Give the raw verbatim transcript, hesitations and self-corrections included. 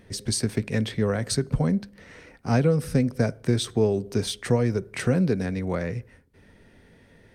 specific entry or exit point. I don't think that this will destroy the trend in any way.